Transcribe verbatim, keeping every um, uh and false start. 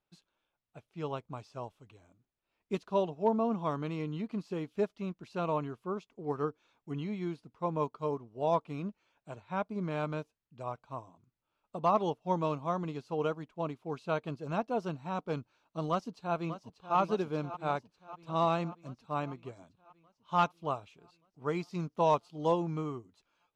I feel like myself again. It's called Hormone Harmony, and you can save fifteen percent on your first order when you use the promo code WALKING at happy mammoth dot com. A bottle of Hormone Harmony is sold every twenty-four seconds, and that doesn't happen unless it's having unless it's a positive having, impact having, time having, and time again. Hot flashes, racing thoughts, low moods,